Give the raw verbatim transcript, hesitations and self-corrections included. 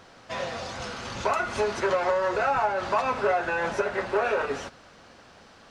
Buxton's gonna hold on. Baumgartner in second place.